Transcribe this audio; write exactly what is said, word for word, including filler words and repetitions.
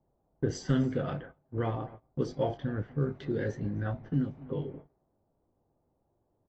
The sun god, Ra, was often referred to as a mountain of gold.